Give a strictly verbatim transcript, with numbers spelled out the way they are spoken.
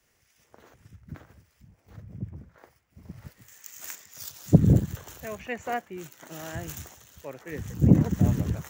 Evo šest sati, porotridesет minuta, onda ga